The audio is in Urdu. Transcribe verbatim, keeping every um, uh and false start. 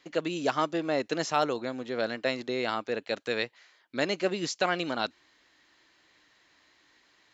کبھی یہاں پہ میں اتنے سال ہو گئے مجھے ویلنٹائنس ڈے یہاں پہ کرتے ہوئے، میں نے کبھی اس طرح نہیں مناتا